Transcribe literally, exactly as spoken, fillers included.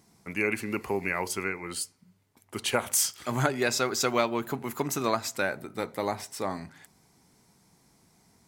And the only thing that pulled me out of it was the chats. Oh, well, yeah, so so well we've come, we've come to the last uh, the, the last song.